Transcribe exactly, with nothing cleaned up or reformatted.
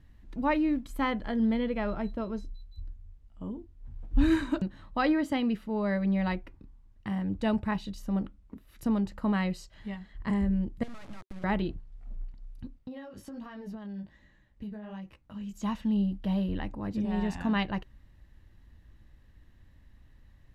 What you said a minute ago, I thought was, oh, what you were saying before when you're like, um, don't pressure to someone, someone to come out. Yeah. Um, they might not be ready. You know, sometimes when people are like, oh, he's definitely gay. Like, why didn't yeah. he just come out? Like,